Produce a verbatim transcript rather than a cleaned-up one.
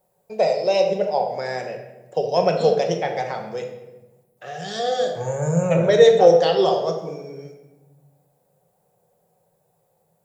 ตั้งแต่แรกที่มันออกมาเนี่ยผมว่ามันโฟกัสที่การกระทำเว้ยอ่ามันไม่ได้โฟกัสหรอกว่าคุณ